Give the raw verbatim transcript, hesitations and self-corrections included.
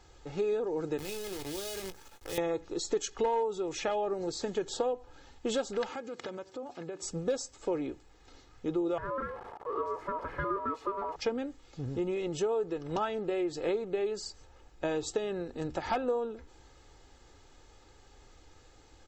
hair or the nail or wearing uh, stitched clothes or showering with scented soap. You just do Hajj al-Tamattu, and that's best for you. You do the trimming, mm-hmm. then you enjoy the nine days, eight days, uh, staying in Tahallul,